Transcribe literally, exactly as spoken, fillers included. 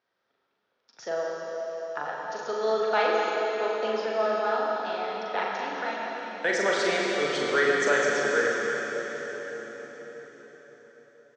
So uh, just a little advice. Hope things are going well. And back to you, Frank. Thanks so much, team. Those are some great insights and some great information.